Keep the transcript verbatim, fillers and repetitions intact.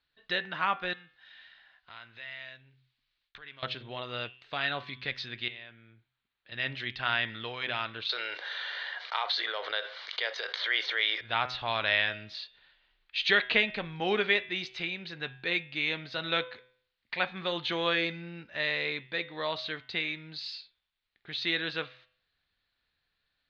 didn't happen. And then pretty much at one of the final few kicks of the game, in injury time, Lloyd Anderson, absolutely loving it, gets it three three. That's how it ends. Stuart King can motivate these teams in the big games. And look, Cliftonville join a big roster of teams. Crusaders have